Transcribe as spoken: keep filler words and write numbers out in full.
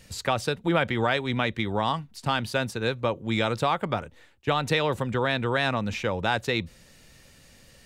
discuss it. We might be right. We might be wrong. It's time sensitive, but we got to talk about it. John Taylor from Duran Duran on the show. That's a